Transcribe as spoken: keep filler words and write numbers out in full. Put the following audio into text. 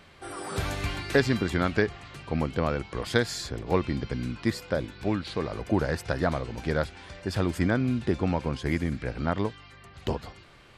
Es impresionante como el tema del procés, el golpe independentista, el pulso, la locura, esta, llámalo como quieras, es alucinante cómo ha conseguido impregnarlo todo.